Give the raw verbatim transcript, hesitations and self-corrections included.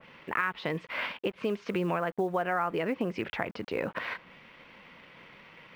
options. It seems to be more like, well, what are all the other things you've tried to do?